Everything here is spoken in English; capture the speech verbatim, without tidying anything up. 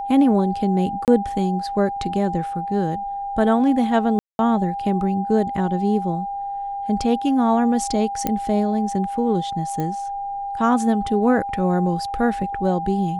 Anyone can make good things work together for good, but only the Heavenly Father can bring good out of evil, and taking all our mistakes and failings and foolishnesses, cause them to work to our most perfect well-being.